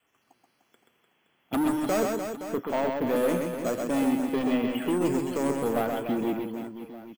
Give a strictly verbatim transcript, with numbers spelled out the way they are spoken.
I'm going to start the call today by saying it's been a truly historical last few weeks.